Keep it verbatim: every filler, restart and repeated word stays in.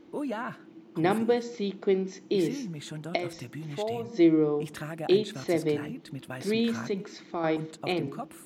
Oh ja. Number sequence is S four zero eight seven three six five N.